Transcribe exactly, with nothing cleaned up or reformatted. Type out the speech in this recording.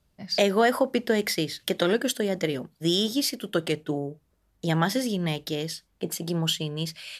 Εγώ έχω πει το εξής και το λέω και στο ιατρείο. Διήγηση του τοκετού για εμάς τις γυναίκες και της εγκυμοσύνης